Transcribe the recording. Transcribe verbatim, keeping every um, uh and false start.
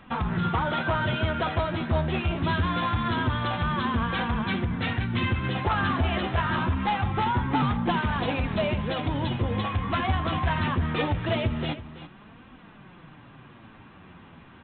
Fala quarenta, pode confirmar. quarenta, eu vou votar e Pernambuco vai avançar. O crescimento.